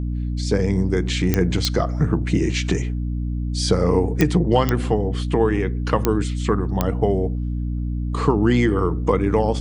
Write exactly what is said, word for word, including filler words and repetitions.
saying that she had just gotten her P H D. So it's a wonderful story. It covers sort of my whole career, but it also